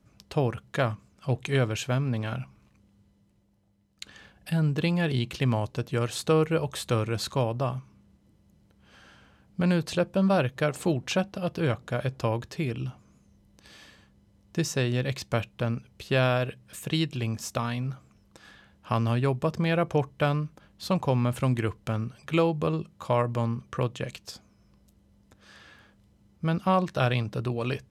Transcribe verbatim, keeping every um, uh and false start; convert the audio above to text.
torka och översvämningar. Ändringar i klimatet gör större och större skada. Men utsläppen verkar fortsätta att öka ett tag till. Det säger experten Pierre Friedlingstein. Han har jobbat med rapporten som kommer från gruppen Global Carbon Project. Men allt är inte dåligt.